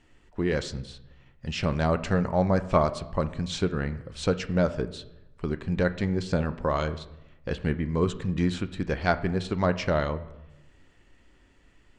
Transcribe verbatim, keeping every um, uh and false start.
quiescence, and shall now turn all my thoughts upon considering of such methods for the conducting this enterprise as may be most conducive to the happiness of my child,